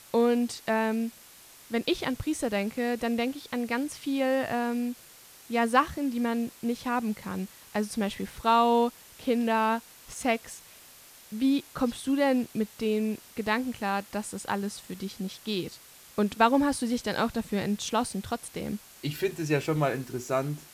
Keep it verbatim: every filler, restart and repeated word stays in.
Und ähm, wenn ich an Priester denke, dann denke ich an ganz viel ähm, ja, Sachen, die man nicht haben kann. Also zum Beispiel Frau, Kinder, Sex. Wie kommst du denn mit den Gedanken klar, dass das alles für dich nicht geht? Und warum hast du dich dann auch dafür entschlossen trotzdem? Ich finde es ja schon mal interessant,